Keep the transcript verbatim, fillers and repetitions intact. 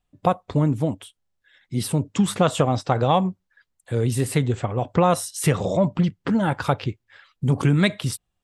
pas de point de vente. Ils sont tous là sur Instagram, euh, ils essayent de faire leur place, c'est rempli plein à craquer. Donc le mec qui